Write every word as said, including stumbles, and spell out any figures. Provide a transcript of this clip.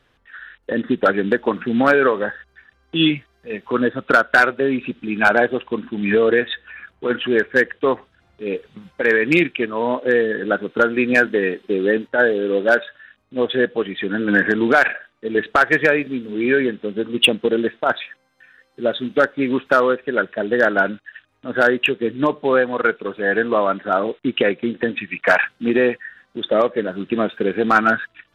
en situación de consumo de drogas y eh, con eso tratar de disciplinar a esos consumidores o en su defecto eh, prevenir que no eh, las otras líneas de, de venta de drogas no se posicionen en ese lugar. El espacio se ha disminuido y entonces luchan por el espacio. El asunto aquí, Gustavo, es que el alcalde Galán nos ha dicho que no podemos retroceder en lo avanzado y que hay que intensificar. Mire, Gustavo, que en las últimas tres semanas